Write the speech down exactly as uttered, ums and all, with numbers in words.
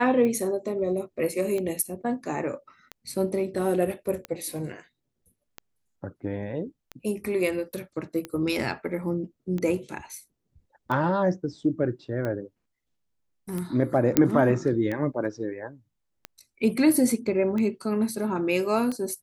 revisando también los precios y no está tan caro. Son treinta dólares por persona, Ok. incluyendo transporte y comida, pero es un day pass. Ah, está súper chévere. Me pare- me Ajá. parece bien, me parece bien. Incluso si queremos ir con nuestros amigos,